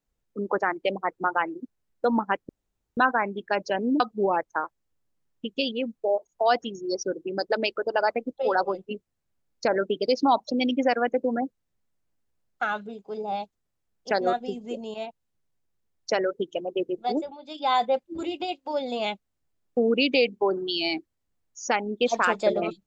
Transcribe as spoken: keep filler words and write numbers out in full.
उनको जानते हैं, महात्मा गांधी। तो महात्मा गांधी का जन्म कब हुआ था? ठीक है, ये बहुत इजी है सुरभि, मतलब मेरे को तो लगा था कि थोड़ा बहुत बिल्कुल। भी। चलो ठीक है, तो इसमें ऑप्शन देने की जरूरत है तुम्हें? हाँ बिल्कुल है। चलो इतना भी ठीक इजी है। नहीं है। चलो ठीक है, मैं दे देती हूँ। वैसे मुझे याद है, पूरी डेट बोलनी है। पूरी डेट बोलनी है। सन के अच्छा साथ चलो। में।